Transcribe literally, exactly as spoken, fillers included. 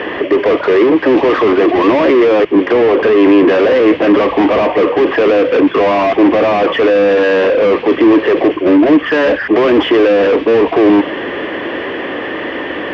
După căinți, în coșuri de gunoi, două-trei mii de lei pentru a cumpăra plăcuțele, pentru a cumpăra acele cutiuțe cu punguțe, băncile oricum